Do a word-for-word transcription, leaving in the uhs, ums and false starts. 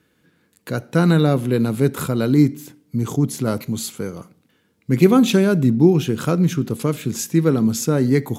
קטן עליו לנווט חללית מחוץ לאטמוספירה. מכיוון שהיה דיבור שאחד משותפיו של סטיב על המסע יהיה כוכב